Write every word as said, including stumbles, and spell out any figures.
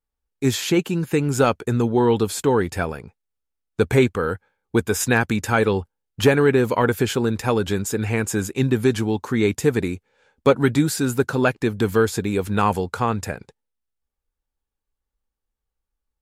is shaking things up in the world of storytelling. The paper, with the snappy title, Generative Artificial Intelligence Enhances Individual Creativity, but Reduces the Collective Diversity of Novel Content.